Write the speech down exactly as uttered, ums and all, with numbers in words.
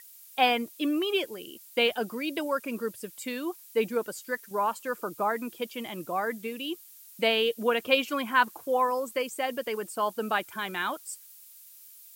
And immediately, they agreed to work in groups of two. They drew up a strict roster for garden, kitchen, and guard duty. They would occasionally have quarrels, they said, but they would solve them by timeouts.